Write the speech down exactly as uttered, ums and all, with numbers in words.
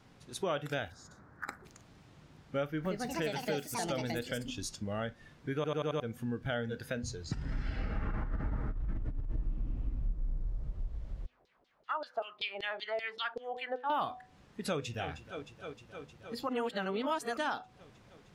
It's what I do best. Well, if we want to clear the field for storming their trenches tomorrow, we've got to stop them from repairing the defences. I was told getting over there is like a walk in the park. Who told you that? Told you, told you, told you, told you. It's what you always done, and we mastered up.